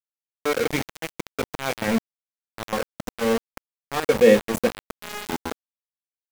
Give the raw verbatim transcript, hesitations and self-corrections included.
the pattern, uh, part of it is that